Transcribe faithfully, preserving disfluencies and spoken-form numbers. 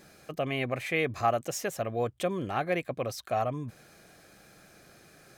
तमे वर्षे भारतस्य सर्वोच्चं नागरिकपुरस्कारं